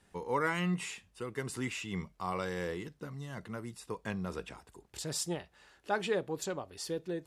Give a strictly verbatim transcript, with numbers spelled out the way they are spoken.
O Orange celkem slyším, ale je tam nějak navíc to N na začátku. Přesně. Takže je potřeba vysvětlit,